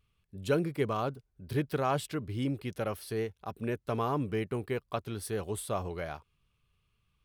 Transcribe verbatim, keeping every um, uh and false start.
جنگ کے بعد، دھرتراشٹر بھیم کی طرف سے اپنے تمام بیٹوں کے قتل سے غصہ ہو گیا۔